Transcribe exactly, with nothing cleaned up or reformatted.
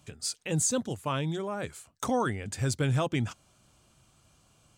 and simplifying your life. Corient has been helping